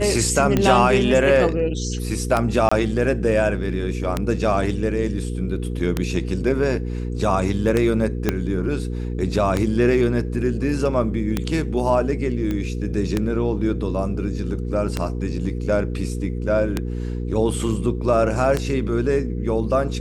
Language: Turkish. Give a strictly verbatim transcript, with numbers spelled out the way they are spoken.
Sistem cahillere sistem cahillere değer veriyor şu anda. Cahilleri el üstünde tutuyor bir şekilde ve cahillere yönettiriliyoruz. E, cahillere yönettirildiği zaman bir ülke bu hale geliyor işte. Dejenere oluyor. Dolandırıcılıklar, sahtecilikler, pislikler, yolsuzluklar, her şey böyle yoldan çıkıyor.